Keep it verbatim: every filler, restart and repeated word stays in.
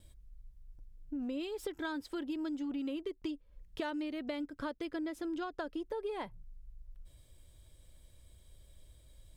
में इस ट्रांसफर गी मंजूरी नेईं दित्ती। क्या मेरे बैंक खाते कन्नै समझौता कीता गेआ ऐ?